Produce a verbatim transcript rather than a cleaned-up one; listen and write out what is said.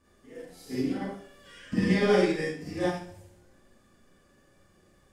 Tenía, tenía la identidad